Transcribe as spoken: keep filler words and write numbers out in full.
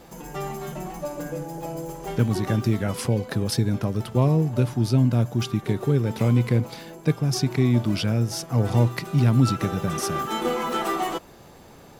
Da música antiga à folk ocidental atual, da fusão da acústica com a eletrónica, da clássica e do jazz ao rock e à música da dança.